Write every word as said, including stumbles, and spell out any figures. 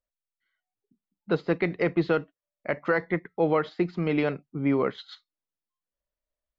The second episode attracted over six million viewers.